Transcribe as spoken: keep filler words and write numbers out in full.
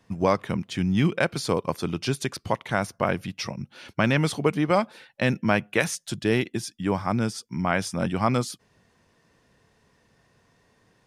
Welcome to a new episode of the Logistics Podcast by Witron. My name is Robert Weber and my guest today is Johannes Meissner. Johannes,